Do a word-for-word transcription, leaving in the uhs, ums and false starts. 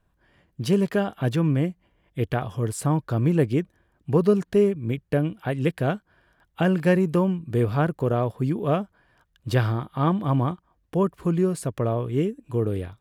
ᱡᱮᱞᱮᱠᱟ, ᱟᱸᱡᱚᱢ ᱢᱮ, ᱮᱴᱟᱜ ᱦᱚᱲ ᱥᱟᱣ ᱠᱟᱹᱢᱤ ᱞᱟᱹᱜᱤᱫ ᱵᱚᱫᱚᱞᱛᱮ ᱢᱤᱫᱴᱟᱝ ᱟᱡᱞᱮᱠᱟ ᱟᱞᱜᱚᱨᱤᱫᱚᱢ ᱵᱮᱣᱦᱟᱨ ᱠᱚᱨᱟᱣ ᱦᱩᱭᱩᱜᱼᱟ ᱡᱟᱦᱟ ᱟᱢ ᱟᱢᱟᱜ ᱯᱳᱨᱴᱯᱷᱳᱞᱤᱣ ᱥᱟᱯᱲᱟᱣ ᱮ ᱜᱚᱲᱚᱭᱟ ᱾